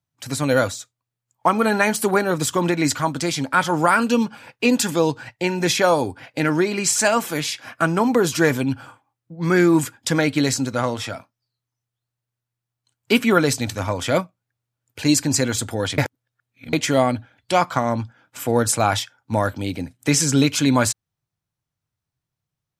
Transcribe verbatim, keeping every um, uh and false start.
to the Sunday Roast. I'm going to announce the winner of the Scrumdiddly's competition at a random interval in the show, in a really selfish and numbers-driven move to make you listen to the whole show. If you are listening to the whole show, please consider supporting patreon.com forward slash Mark Megan. This is literally my